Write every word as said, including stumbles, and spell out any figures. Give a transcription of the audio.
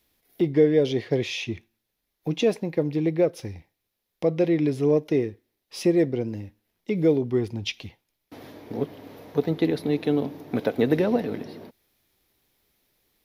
и говяжьи хрящи. Участникам делегации подарили золотые, серебряные и голубые значки. Вот, вот интересное кино. Мы так не договаривались.